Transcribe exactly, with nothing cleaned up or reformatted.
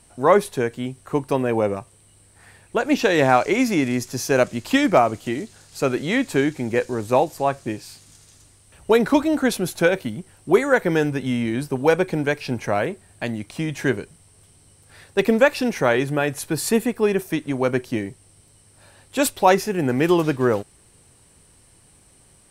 roast turkey cooked on their Weber. Let me show you how easy it is to set up your Q barbecue so that you too can get results like this. When cooking Christmas turkey, we recommend that you use the Weber convection tray and your Q trivet. The convection tray is made specifically to fit your Weber Q. Just place it in the middle of the grill.